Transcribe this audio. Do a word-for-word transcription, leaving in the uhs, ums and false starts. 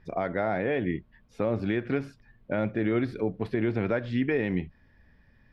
H L são as letras anteriores ou posteriores, na verdade, de I B M.